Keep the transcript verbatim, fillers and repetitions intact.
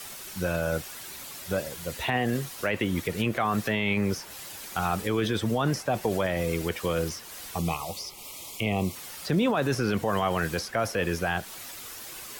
the the the pen, right, that you could ink on things. Um, it was just one step away, which was a mouse. And to me, why this is important, why I want to discuss it, is that